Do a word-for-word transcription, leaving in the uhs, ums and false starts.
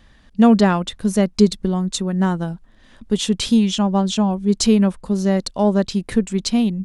No doubt Cosette did belong to another, but should he, Jean Valjean, retain of Cosette all that he could retain?